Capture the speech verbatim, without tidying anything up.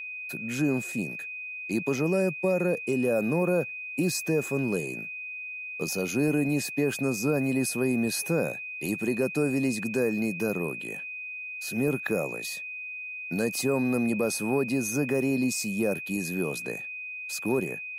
Джим Финк, и пожилая пара Элеонора и Стефан Лейн. Пассажиры неспешно заняли свои места и приготовились к дальней дороге. Смеркалось. На темном небосводе загорелись яркие звезды. Вскоре